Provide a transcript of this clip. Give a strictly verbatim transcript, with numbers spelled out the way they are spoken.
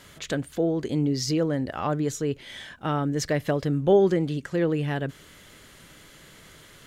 unfold in New Zealand. Obviously, um, this guy felt emboldened. He clearly had a